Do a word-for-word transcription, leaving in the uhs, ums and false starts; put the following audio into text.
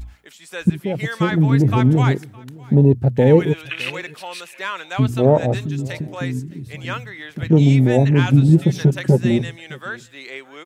If she says, if you hear my voice, clap twice. Okay, way, to, way to calm us down. And that was something that didn't just take place in younger years, but even as a student at Texas A and M University, a